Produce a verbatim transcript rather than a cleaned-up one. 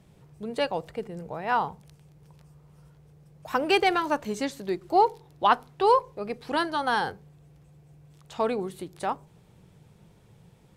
문제가 어떻게 되는 거예요? 관계대명사 되실 수도 있고 what도 여기 불완전한 절이 올 수 있죠.